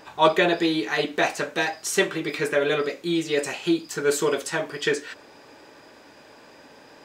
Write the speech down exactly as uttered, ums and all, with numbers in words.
are going to be a better bet, simply because they're a little bit easier to heat to the sort of temperatures